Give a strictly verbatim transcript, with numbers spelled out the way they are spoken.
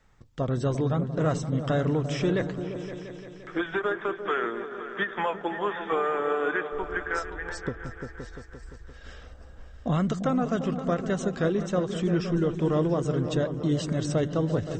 Құттары жазылған рәсми қайырлы түшелек. Өздері айтады, біз мақұлбыз республика... Андықтан Ата Жұрт партиясы коалициялық сөйлешулер туралы азырынча еш нәрсе айта албайды.